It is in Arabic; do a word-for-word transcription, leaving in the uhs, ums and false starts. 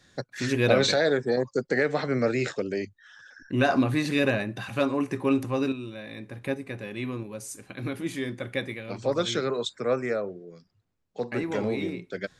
مفيش غيرها انا مش بجد. عارف يعني، انت انت جايب واحد من المريخ ولا ايه؟ لا مفيش غيرها، انت حرفيا قلت كل، انت فاضل انتركاتيكا تقريبا وبس. مفيش انتركاتيكا غير ما فاضلش تفاضل. غير استراليا والقطب ايوه الجنوبي وايه، المتجمد.